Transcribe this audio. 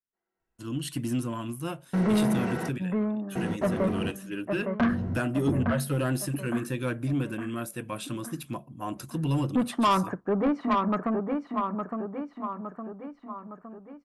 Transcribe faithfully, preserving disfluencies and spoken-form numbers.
Ki bizim zamanımızda eşit ağırlıkta bile türev integral öğretilirdi. Evet. Ben bir üniversite öğrencisinin türev integral bilmeden üniversiteye başlamasını hiç ma- mantıklı bulamadım Hiç açıkçası. mantıklı değil, hiç mantıklı değil, hiç mantıklı değil, hiç mantıklı değil, hiç mantıklı değil, hiç mantıklı değil.